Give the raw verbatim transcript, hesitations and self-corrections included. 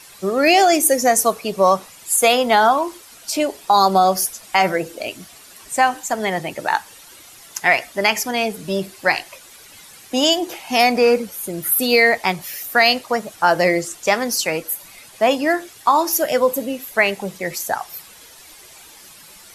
really successful people say no to almost everything. So something to think about. All right, the next one is be frank. Being candid, sincere, and frank with others demonstrates that you're also able to be frank with yourself.